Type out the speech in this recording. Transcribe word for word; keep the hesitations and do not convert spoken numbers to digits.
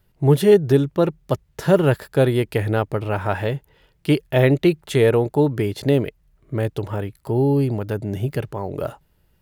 मुझे दिल पर पत्थर रख कर ये कहना पड़ रहा है कि एंटीक चेयरों को बेचने में मैं तुम्हारी कोई मदद नहीं कर पाऊँगा।